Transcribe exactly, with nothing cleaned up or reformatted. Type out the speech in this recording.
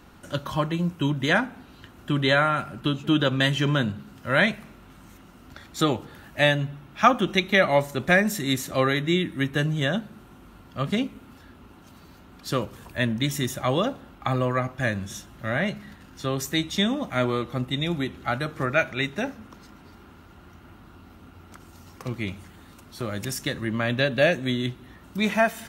according to their to their to, to the measurement. All right. So, and how to take care of the pants is already written here. Okay. So, and this is our Alora pants. All right. So stay tuned. I will continue with other product later. Okay. So I just get reminded that we we have